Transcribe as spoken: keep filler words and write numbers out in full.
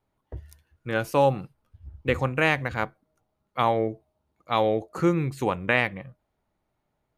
เนื้อส้มเด็กคนแรกนะครับเอาเอาครึ่งส่วนแรกเนี่ย